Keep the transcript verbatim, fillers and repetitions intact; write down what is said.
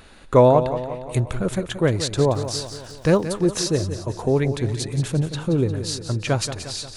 God, in perfect grace to us, dealt with sin according to his infinite holiness and justice,